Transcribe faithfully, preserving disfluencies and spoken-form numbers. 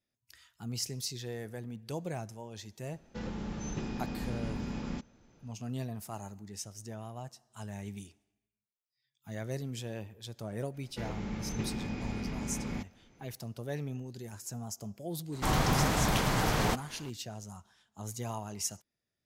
A myslím si, že je veľmi dobré a dôležité, ak možno nielen farár bude sa vzdelávať, ale aj vy. A ja verím, že, že to aj robíte a myslím si, že mnohí z vás ste aj v tomto veľmi múdri a chcem vás tom povzbudiť, aby ste našli čas a, a vzdelávali sa.